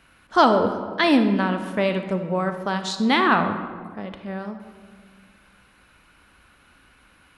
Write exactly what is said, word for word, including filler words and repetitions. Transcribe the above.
"Oh, I am not afraid of the War Flash now," cried Harold.